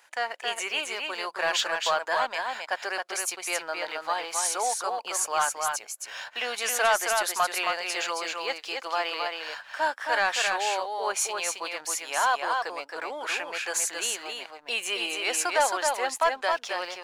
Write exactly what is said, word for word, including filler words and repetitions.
и деревья были украшены плодами, которые постепенно наливались соком и сладостью. Люди с радостью смотрели на тяжелые ветки и говорили: «Как хорошо, осенью будем с яблоками, грушами да сливами». И деревья с удовольствием поддакивали.